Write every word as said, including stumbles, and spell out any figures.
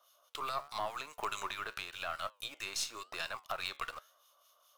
തുള മൗളിംഗ് കൊടുമുടിയുടെ പേരിലാണ് ഈ ദേശീയോദ്യാനം അറിയപ്പെടുന്നത്.